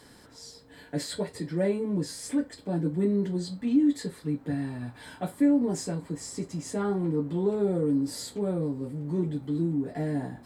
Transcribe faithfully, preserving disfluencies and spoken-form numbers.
A sweated rain was slicked by the wind, was beautifully bare. I filled myself with city sound, the blur and swirl of good blue air.